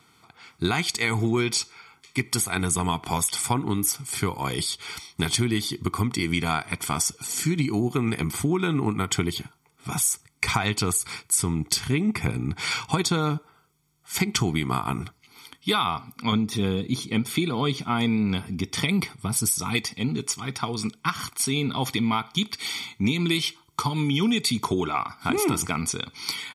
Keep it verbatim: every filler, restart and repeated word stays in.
Leicht erholt gibt es eine Sommerpost von uns für euch. Natürlich bekommt ihr wieder etwas für die Ohren empfohlen und natürlich was Kaltes zum Trinken. Heute fängt Tobi mal an. Ja, und äh, ich empfehle euch ein Getränk, was es seit Ende zweitausendachtzehn auf dem Markt gibt, nämlich Community Cola heißt hm. das Ganze.